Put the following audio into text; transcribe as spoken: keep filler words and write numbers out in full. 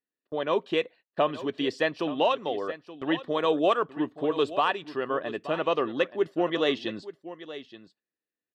point oh kit comes with the Essential Lawnmower, three point oh waterproof cordless body trimmer, and a ton of other liquid formulations.